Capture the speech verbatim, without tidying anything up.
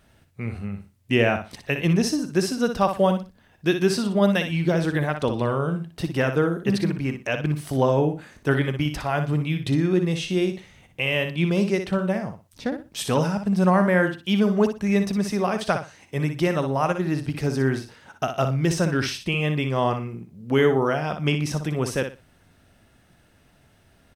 Mm-hmm. Yeah, and, and this is this is a tough one. This is one that you guys are going to have to learn together. It's going to be an ebb and flow. There are going to be times when you do initiate and you may get turned down. Sure. Still happens in our marriage, even with the intimacy lifestyle. And again, a lot of it is because there's a, a misunderstanding on where we're at. Maybe something was said